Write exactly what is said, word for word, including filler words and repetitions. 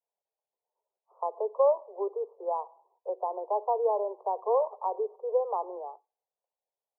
Jateko gutizia eta nekazariarentzako adiskide mamia.